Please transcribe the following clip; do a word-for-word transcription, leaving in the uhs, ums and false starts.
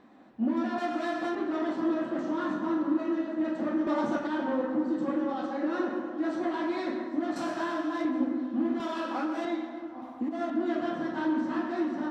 मोहरा ग्रामपंचायत गवेषणाको श्वास बन्द हुने नै त्यो छोड्नेवाला सरकार भयो, खुसी छोड्नेवाला छैन। त्यसको लागि कुनै सरकारलाई मुद्दावाद भन्दै यो दुई हजार सैँतालिस सालकै